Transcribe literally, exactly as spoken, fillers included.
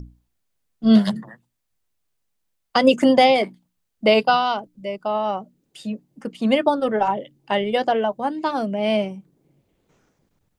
음. 아니, 근데 내가, 내가 비, 그 비밀번호를 알, 알려달라고 한 다음에